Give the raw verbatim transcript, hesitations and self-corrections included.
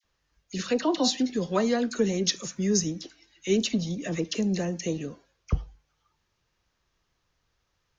Il fréquente ensuite le Royal College of Music et étudie avec Kendall Taylor.